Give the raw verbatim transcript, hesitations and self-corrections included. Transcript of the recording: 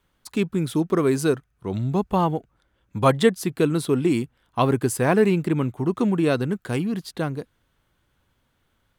Housekeeping supervisor ரொம்ப பாவம், budget சிக்கல்னு சொல்லி அவருக்கு சேலரி இன்கிரிமென்ட் குடுக்க முடியாதுன்னு கைவிரிச்சுட்டாங்க.